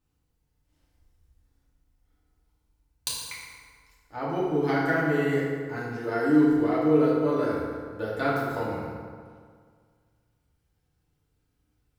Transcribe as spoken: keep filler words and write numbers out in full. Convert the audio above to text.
Aboƒo hakami Andrew Ayubu abo le kpɔ le Delta dukɔ me.